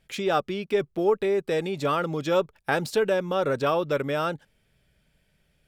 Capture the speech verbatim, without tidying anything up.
સાક્ષી આપી કે પોર્ટે તેની જાણ મુજબ એમ્સ્ટરડેમમાં રજાઓ દરમિયાન